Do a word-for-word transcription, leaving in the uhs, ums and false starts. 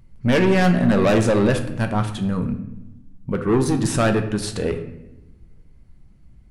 Marianne and Eliza left that afternoon, but Rosie decided to stay.